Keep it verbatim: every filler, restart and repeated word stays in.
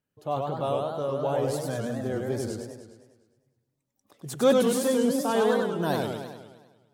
talk about the wise men and their visit. It's good to sing Silent Night